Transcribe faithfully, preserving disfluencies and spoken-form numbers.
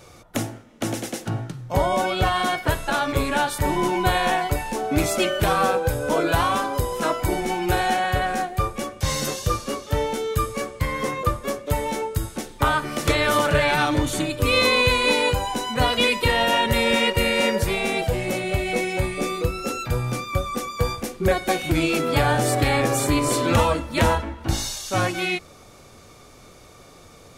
Όλα θα τα μοιραστούμε, μυστικά πολλά θα πούμε. Αχ, και ωραία μουσική θα γλυκαίνει την ψυχή. Με παιχνίδια, σκέψεις, λόγια θα γίνει.